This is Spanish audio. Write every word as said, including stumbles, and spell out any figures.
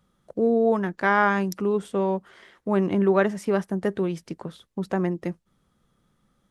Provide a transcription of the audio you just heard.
Cancún, acá incluso, o en, en lugares así bastante turísticos, justamente.